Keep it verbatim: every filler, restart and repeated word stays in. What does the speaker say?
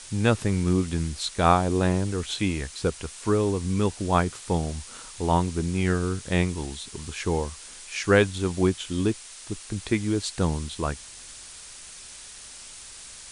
Nothing moved in sky, land, or sea except a frill of milk-white foam along the nearer angles of the shore, shreds of which licked the contiguous stones like